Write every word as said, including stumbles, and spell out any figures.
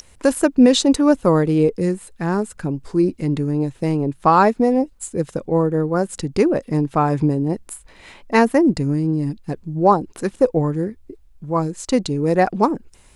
The submission to authority is as complete in doing a thing in five minutes, if the order was to do it in five minutes, as in doing it at once, if the order was to do it at once.